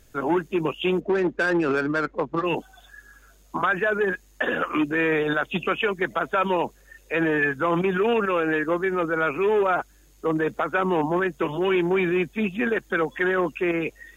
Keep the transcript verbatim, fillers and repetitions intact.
los últimos cincuenta años del Mercosur, más allá de, de la situación que pasamos en el dos mil uno, en el gobierno de la Rúa, donde pasamos momentos muy, muy difíciles, pero creo que